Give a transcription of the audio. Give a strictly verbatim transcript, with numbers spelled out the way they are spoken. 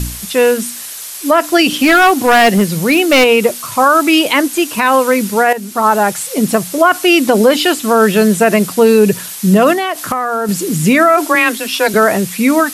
which is luckily Hero Bread has remade carby, empty-calorie bread products into fluffy, delicious versions that include no net carbs, zero grams of sugar, and fewer